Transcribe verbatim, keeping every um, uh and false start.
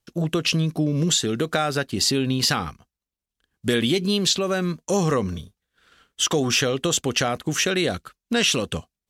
útočníků musil dokázati silný sám. Byl jedním slovem ohromný. Zkoušel to zpočátku všelijak, nešlo to.